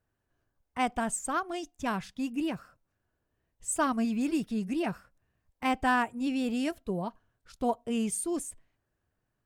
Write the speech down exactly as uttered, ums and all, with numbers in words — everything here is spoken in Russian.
Это самый тяжкий грех. Самый великий грех – это неверие в то, что Иисус